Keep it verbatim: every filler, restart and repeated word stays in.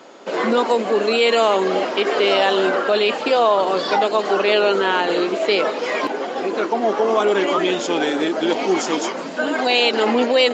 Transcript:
no concurrieron este, al colegio o que no concurrieron al liceo. ¿Cómo, cómo valora el comienzo de, de, de los cursos? Muy bueno, muy bueno.